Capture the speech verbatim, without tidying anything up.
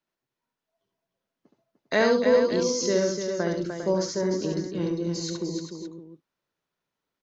Elbow is served by the Folsom Independent School.